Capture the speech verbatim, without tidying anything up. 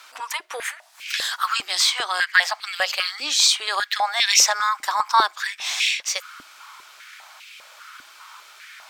comptait pour vous? Ah oui, bien sûr. Euh, par exemple, en Nouvelle-Calédonie, j'y suis retournée récemment, quarante ans après. C'est